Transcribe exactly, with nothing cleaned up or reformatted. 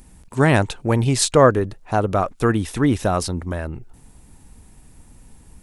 Grant, when he started, had about thirty-three thousand men.